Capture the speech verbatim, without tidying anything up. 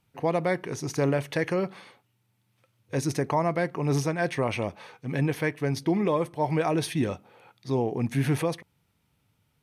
Quarterback, es ist der Left Tackle, es ist der Cornerback und es ist ein Edge Rusher. Im Endeffekt, wenn es dumm läuft, brauchen wir alles vier. So, und wie viel First